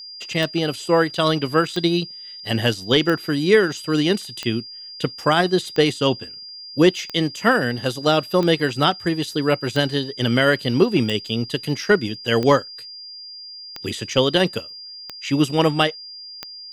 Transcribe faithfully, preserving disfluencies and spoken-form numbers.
champion of storytelling diversity and has labored for years through the Institute to pry this space open, which in turn has allowed filmmakers not previously represented in American movie making to contribute their work. Lisa Cholodenko. She was one of my